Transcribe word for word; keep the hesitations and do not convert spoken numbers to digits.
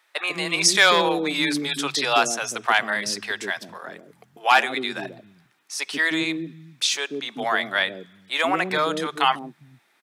I mean, in Istio, we use Mutual T L S as the primary secure transport, right? Why do we do that? Security should be boring, right? You don't want to go to a conference